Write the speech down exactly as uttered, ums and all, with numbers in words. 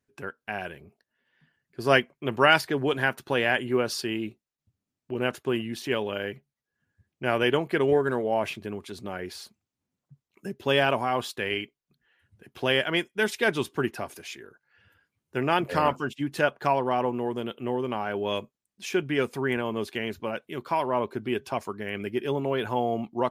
they're adding. Because, like, Nebraska wouldn't have to play at U S C, wouldn't have to play U C L A. Now, they don't get Oregon or Washington, which is nice. They play at Ohio State. They play – I mean, their schedule is pretty tough this year. They're non-conference, yeah. U T E P, Colorado, Northern Northern Iowa. Should be a three and oh in those games, but, you know, Colorado could be a tougher game. They get Illinois at home,